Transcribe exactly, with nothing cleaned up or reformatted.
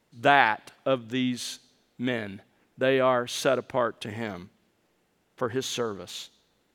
that of these men. They are set apart to him for his service.